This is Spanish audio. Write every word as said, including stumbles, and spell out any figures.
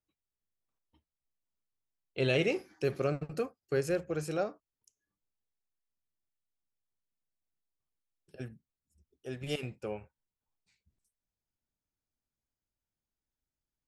¿El aire? De pronto, puede ser por ese lado. El, el viento.